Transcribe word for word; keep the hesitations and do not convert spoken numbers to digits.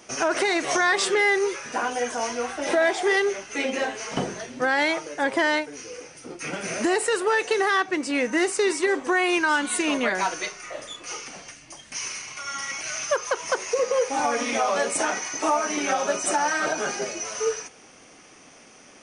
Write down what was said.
Okay, freshman. Diamonds on your finger. Freshman. Finger. Right? Okay. This is what can happen to you. This is your brain on senior. Party all the time. Party all the time.